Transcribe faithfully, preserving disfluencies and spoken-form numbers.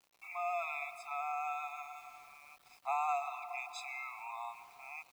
my time. I'll get you on